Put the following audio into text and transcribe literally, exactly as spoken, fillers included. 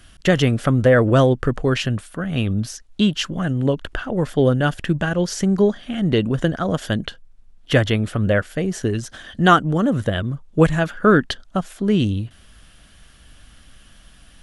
Judging from their well-proportioned frames, each one looked powerful enough to battle single-handed with an elephant. Judging from their faces, not one of them would have hurt a flea.